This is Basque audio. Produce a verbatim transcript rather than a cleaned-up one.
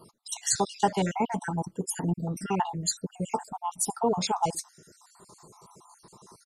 Sexualitatearen eta gorputzaren kontrolaren eskubideak onartzeko oso gaitz.